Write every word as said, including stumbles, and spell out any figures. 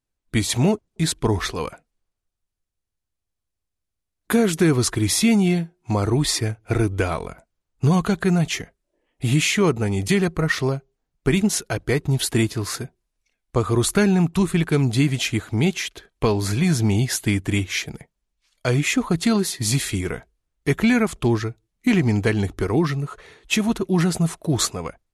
Письмо из прошлого. Каждое воскресенье Маруся рыдала. Ну а как иначе? Еще одна неделя прошла, принц опять не встретился. По хрустальным туфелькам девичьих мечт ползли змеистые трещины. А еще хотелось зефира, эклеров тоже, или миндальных пирожных, чего-то ужасно вкусного,